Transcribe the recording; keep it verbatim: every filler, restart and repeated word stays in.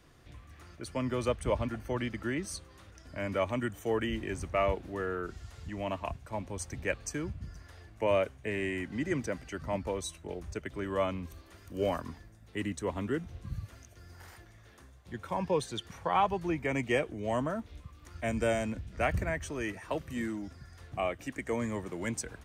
This one goes up to one hundred forty degrees, and one hundred forty is about where you want a hot compost to get to, but a medium temperature compost will typically run warm, eighty to one hundred. Your compost is probably gonna get warmer, and then that can actually help you uh, keep it going over the winter.